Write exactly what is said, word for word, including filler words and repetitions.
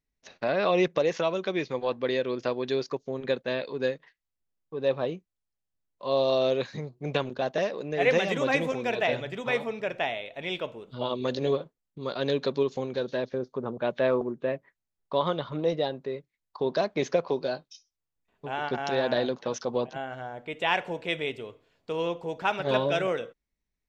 है। और ये परेश रावल का भी इसमें बहुत बढ़िया रोल था, वो जो उसको फोन करता है, उदय, उदय भाई, और धमकाता है, नहीं अरे उदय या मजनू भाई मजनू फोन फोन करता करता है, है। मजनू भाई हाँ फोन करता है, अनिल कपूर। हाँ मजनू, म- अनिल कपूर फोन करता है, फिर उसको धमकाता है, वो बोलता है कौन, हम नहीं जानते, खोका किसका खोका। वो हाँ कुछ तो यार हाँ डायलॉग था उसका बहुत। हाँ हाँ कि चार खोखे भेजो, तो खोखा मतलब हाँ करोड़।